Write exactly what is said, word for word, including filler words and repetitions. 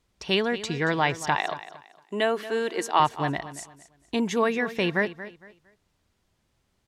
Tailored to your lifestyle. No food is off limits. Enjoy your favorite